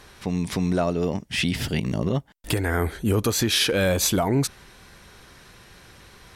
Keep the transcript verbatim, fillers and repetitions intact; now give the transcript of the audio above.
vom, vom Lalo Schifrin, oder? Genau, ja, das ist äh, das Langs.